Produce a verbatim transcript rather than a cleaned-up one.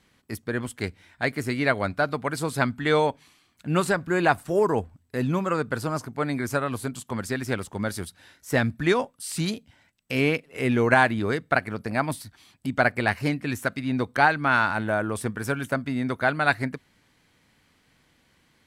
esperemos que hay que seguir aguantando. Por eso se amplió, no se amplió el aforo, el número de personas que pueden ingresar a los centros comerciales y a los comercios. Se amplió, sí, eh, el horario, eh, para que lo tengamos y para que la gente le está pidiendo calma, a la, los empresarios le están pidiendo calma a la gente.